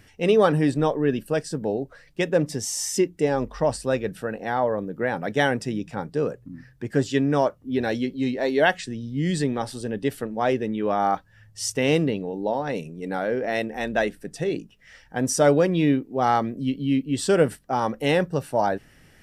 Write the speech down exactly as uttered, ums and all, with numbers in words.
Anyone who's not really flexible, get them to sit down cross-legged for an hour on the ground. I guarantee you can't do it mm. because you're not, you know, you, you, you're actually using muscles in a different way than you are standing or lying, you know, and, and they fatigue. And so when you, um, you, you, you sort of um, amplify